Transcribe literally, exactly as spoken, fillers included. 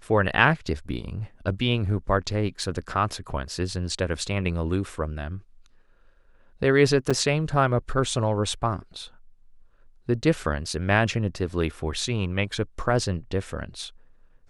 For an active being, a being who partakes of the consequences instead of standing aloof from them, there is at the same time a personal response. The difference, imaginatively foreseen, makes a present difference,